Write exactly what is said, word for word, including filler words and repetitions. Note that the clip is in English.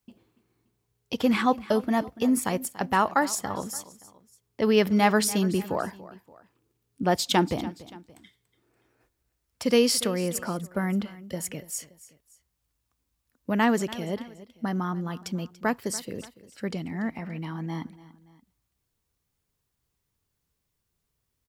It can help open up insights about ourselves that we have never seen before. Let's jump in. Today's story is called Burned Biscuits. When I was a kid, my mom liked to make breakfast food for dinner every now and then.